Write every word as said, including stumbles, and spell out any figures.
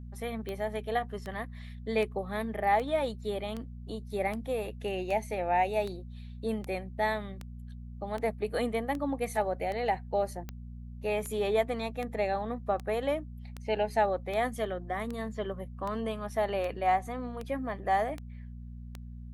Entonces empieza a hacer que las personas le cojan rabia y quieren, y quieran que, que ella se vaya y intentan, ¿cómo te explico? Intentan como que sabotearle las cosas. Que si ella tenía que entregar unos papeles, se los sabotean, se los dañan, se los esconden, o sea, le, le hacen muchas maldades